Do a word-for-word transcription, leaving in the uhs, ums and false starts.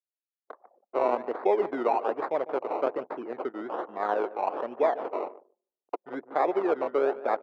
Um, before we do that, I just want to take a second to introduce my awesome guest. You probably remember that